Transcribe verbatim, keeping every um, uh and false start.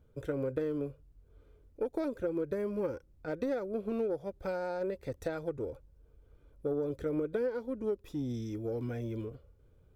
nkramodan mu. Wokɔ nkramodan mu a ade a wohunu wɔ hɔ paa ne kɛtɛ ahodoɔ. Wɔwɔ nkramodan ahodoɔ pii wɔ ɔman yi mu.